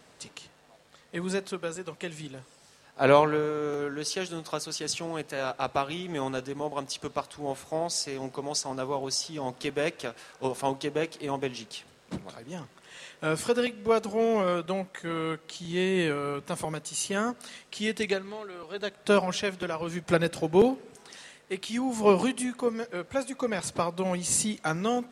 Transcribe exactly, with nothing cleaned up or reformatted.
Et vous êtes basé dans quelle ville ? Alors le, le siège de notre association est à, à Paris, mais on a des membres un petit peu partout en France et on commence à en avoir aussi en Québec, enfin au Québec et en Belgique. Voilà. Très bien. Euh, Frédéric Boidron, euh, donc, euh, qui est euh, informaticien, qui est également le rédacteur en chef de la revue Planète Robot et qui ouvre rue du Com- euh, Place du Commerce, pardon, ici à Nantes,